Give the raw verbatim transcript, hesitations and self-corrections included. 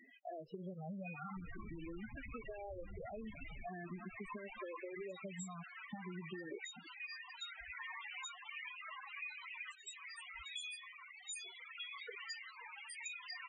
في الجمعية العامة للمؤسسة وفي أي مؤسسات دولية تجمع هذه الدول.